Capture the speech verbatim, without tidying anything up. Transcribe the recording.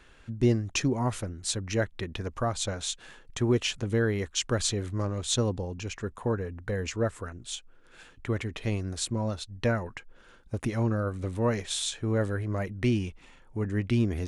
been too often subjected to the process to which the very expressive monosyllable just recorded bears reference, to entertain the smallest doubt that the owner of the voice, whoever he might be, would redeem his